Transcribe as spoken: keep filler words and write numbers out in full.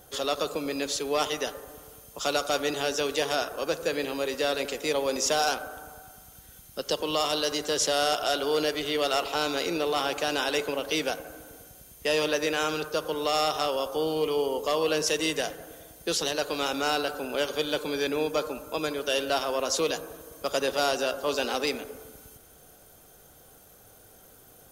خلقكم من نفس واحدة وخلق منها زوجها وبث منهما رجالا كثيرا ونساء واتقوا الله الذي تساءلون به والأرحام إن الله كان عليكم رقيبا يا أيها الذين آمنوا اتقوا الله وقولوا قولا سديدا يصلح لكم أعمالكم ويغفر لكم ذنوبكم ومن يطع الله ورسوله فقد فاز فوزا عظيما.